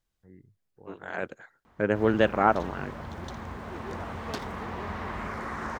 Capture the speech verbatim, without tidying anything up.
Y, bueno, Eres eres burde raro, man.